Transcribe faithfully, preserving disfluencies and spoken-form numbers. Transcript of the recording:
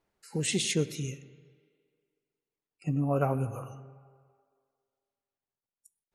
कोशिश होती है कि मैं और आगे बढ़ूं।